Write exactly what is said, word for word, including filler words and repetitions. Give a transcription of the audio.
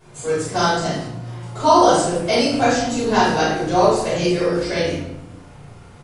for its content. Call us with any questions you have about your dog's behavior or training.